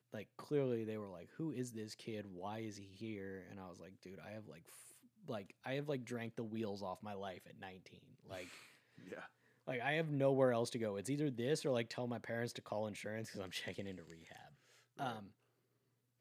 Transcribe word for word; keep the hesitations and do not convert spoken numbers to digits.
like clearly they were like, who is this kid? Why is he here? And I was like, dude, I have like, f- like, I have like drank the wheels off my life at nineteen. Like, yeah, like I have nowhere else to go. It's either this or like tell my parents to call insurance because I'm checking into rehab. Right. Um,